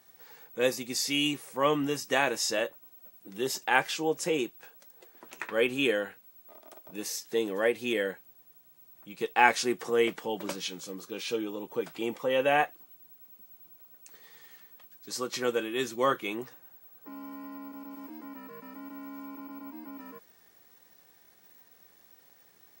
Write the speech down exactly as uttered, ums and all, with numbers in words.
But as you can see from this data set, this actual tape right here, this thing right here, you could actually play pole position. So I'm just going to show you a little quick gameplay of that. Just to let you know that it is working.